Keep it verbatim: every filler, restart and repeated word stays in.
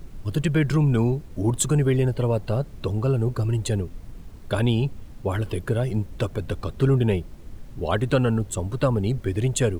మొదటి బెడ్రూమ్ను ఊడ్చుకుని వెళ్ళిన తర్వాత దొంగలను గమనించాను, కానీ వాళ్ళ దగ్గర ఇంత పెద్ద కత్తులుండినాయి. వాటితో నన్ను చంపుతామని బెదిరించారు.